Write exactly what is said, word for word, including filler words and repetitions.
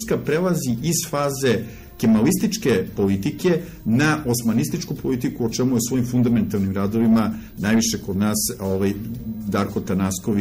prelazi iz faze kemalističke politike na osmanističku politiku, o čemu je svojim fundamentalnim radovima najviše kod nas ovaj, Darko Tanasković